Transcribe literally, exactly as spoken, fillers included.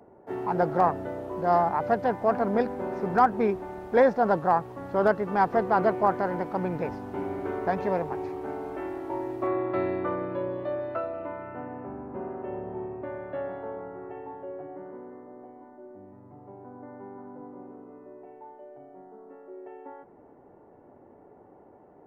on the ground. The affected quarter milk should not be placed on the ground so that it may affect the other quarter in the coming days. Thank you very much.